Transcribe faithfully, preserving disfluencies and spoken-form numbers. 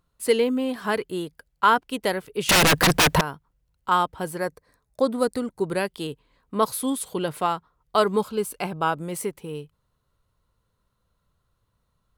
सिले में हर एक आपकी तरफ इशारा करता था। आप हज़रत क़ुदवतुल कुब्रा के मख़सूस ख़ुलफ़ा और मुख़लिस अहबाब में से थे।